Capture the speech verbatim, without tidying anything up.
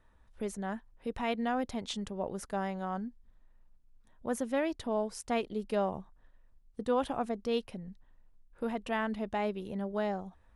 prisoner, who paid no attention to what was going on, was a very tall, stately girl, the daughter of a deacon, who had drowned her baby in a well.